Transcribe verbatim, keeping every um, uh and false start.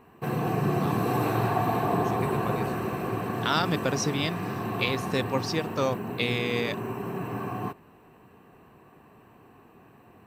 No sé qué te parece. Ah, me parece bien. Este, por cierto, eh,